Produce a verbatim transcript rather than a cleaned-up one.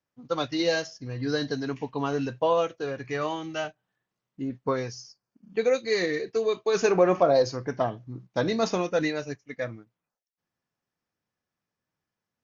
Pregunta a Matías y me ayuda a entender un poco más del deporte, ver qué onda. Y pues yo creo que tú puedes ser bueno para eso. ¿Qué tal? ¿Te animas o no te animas a explicarme?